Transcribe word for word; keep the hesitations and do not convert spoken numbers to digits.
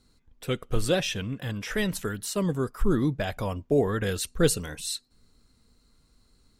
took possession and transferred some of her crew back on board as prisoners.